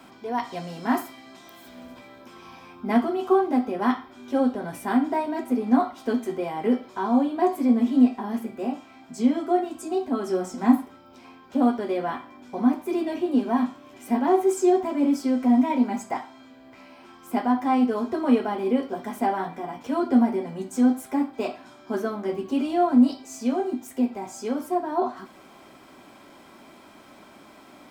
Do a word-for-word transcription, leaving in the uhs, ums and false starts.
では読みます。なごみ献立は京都の三大祭りの一つである葵祭の日に合わせてじゅうごにちに登場します。京都ではお祭りの日にはサバ寿司を食べる習慣がありました。サバ街道とも呼ばれる若狭湾から京都までの道を使って保存ができるように塩につけた塩サバを